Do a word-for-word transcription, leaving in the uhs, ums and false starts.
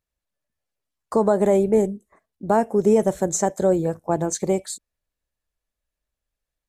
Com a agraïment, va acudir a defensar Troia quan els grecs